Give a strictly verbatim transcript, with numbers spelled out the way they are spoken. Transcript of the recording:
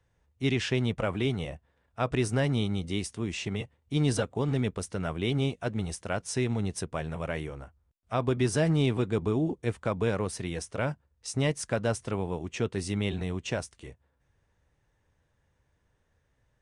и решений правления о признании недействующими и незаконными постановлений администрации муниципального района, об обязании ВГБУ ФКБ Росреестра снять с кадастрового учета земельные участки,